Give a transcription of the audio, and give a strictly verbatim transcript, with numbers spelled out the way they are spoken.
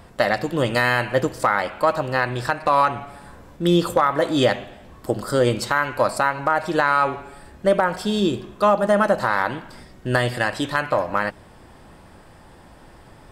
แต่ละทุกหน่วยงานและทุกฝ่ายก็ทำงานมีขั้นตอนมีความละเอียดผมเคยเห็นช่างก่อสร้างบ้านที่ลาวในบางที่ก็ไม่ได้มาตรฐานในขณะที่ท่านต่อมา